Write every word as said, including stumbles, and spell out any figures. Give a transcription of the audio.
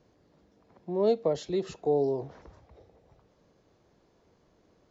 мы пошли в школу